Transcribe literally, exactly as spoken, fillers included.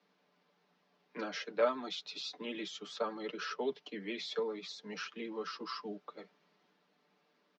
Наши дамы стеснились у самой решетки, весело и смешливо шушукая.